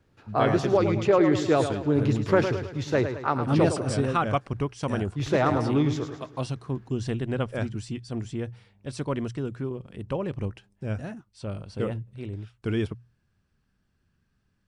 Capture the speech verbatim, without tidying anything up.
Uh, this is what you tell yourself when it gets pressure. You say, I'm a joker. Altså, har et godt produkt, så man jo... You say, I'm a loser. Og, og så kunne Gud sælge det netop, fordi du siger, som du siger, ellers så går de måske ud og køber et dårligt produkt. Ja. Så, så ja, helt enig. Det er det, Jesper.